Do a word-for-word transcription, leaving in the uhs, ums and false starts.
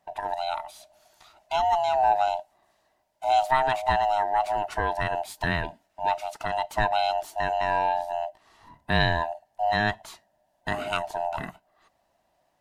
totally else. In the new movie, he's very much done in the original Charles Addams style, which is kind of tubby and snub-nosed and uh, not a handsome guy.